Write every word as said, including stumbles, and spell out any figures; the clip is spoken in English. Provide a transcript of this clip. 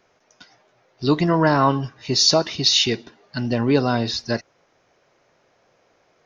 Looking around, he sought his ship, and then realized that